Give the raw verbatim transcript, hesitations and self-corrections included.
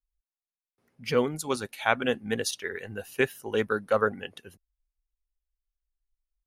Jones was a cabinet minister in the fifth Labour government of